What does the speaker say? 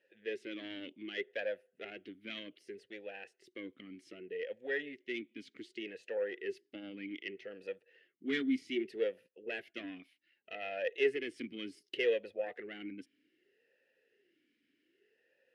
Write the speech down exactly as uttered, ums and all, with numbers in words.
this at all, Mike, that have uh, developed since we last spoke on Sunday, of where you think this Christina story is falling in terms of where we seem to have left off? Uh, is it as simple as Caleb is walking around in this